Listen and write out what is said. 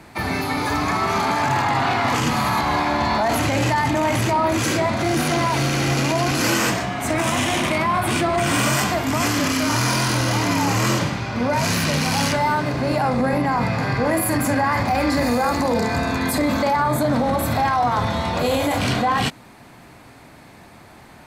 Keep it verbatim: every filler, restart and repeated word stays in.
Let's get that noise going. Check this out. two hundred thousand dollars racing around the arena. Listen to that engine rumble. two thousand horsepower in that